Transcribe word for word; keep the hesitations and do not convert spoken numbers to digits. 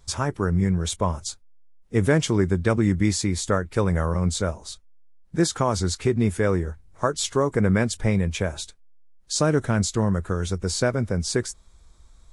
hyperimmune response. Eventually the W B C start killing our own cells. This causes kidney failure, heart stroke and immense pain in chest. Cytokine storm occurs at the seventh and sixth